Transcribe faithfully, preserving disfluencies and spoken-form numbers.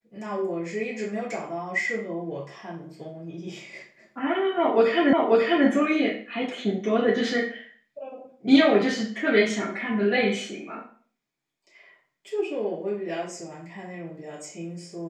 那我是一直没有找到适合我看的综艺。啊，我看的我看的综艺还挺多的，就是你有就是特别想看的类型吗？就是我会比较喜欢看那种比较轻松